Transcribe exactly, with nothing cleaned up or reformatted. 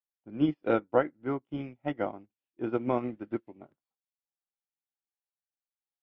the niece of Brightville King Hagon, is among the diplomats.